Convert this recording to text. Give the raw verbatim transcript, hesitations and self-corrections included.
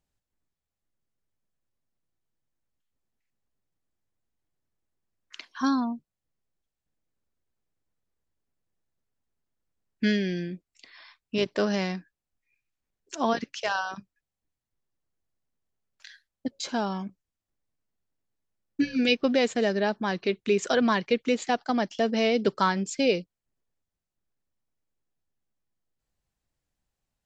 हाँ। हम्म। ये तो है। और क्या। अच्छा। हम्म, मेरे को भी ऐसा लग रहा है आप मार्केट प्लेस, और मार्केट प्लेस से आपका मतलब है दुकान से।